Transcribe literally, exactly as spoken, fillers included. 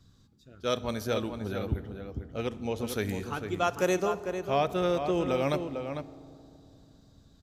चार पानी से आलू हो जाएगा फिट हो जाएगा फिट अगर मौसम सही है। खाद की बात करें तो खाद तो लगाना लगाना